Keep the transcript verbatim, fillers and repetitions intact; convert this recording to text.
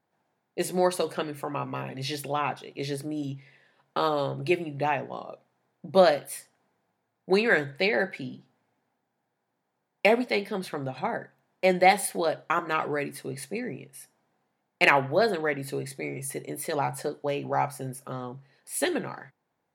It's more so coming from my mind. It's just logic. It's just me um, giving you dialogue. But when you're in therapy, everything comes from the heart. And that's what I'm not ready to experience. And I wasn't ready to experience it until I took Wade Robson's um, seminar.